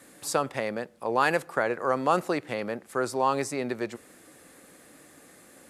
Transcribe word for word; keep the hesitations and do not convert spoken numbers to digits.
sum payment, a line of credit, or a monthly payment for as long as the individual